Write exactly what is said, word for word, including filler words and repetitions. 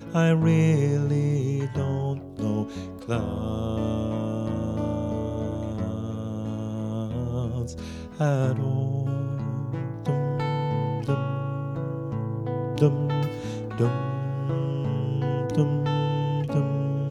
I really don't know clouds at all. Dum, dum, dum, dum, dum, dum.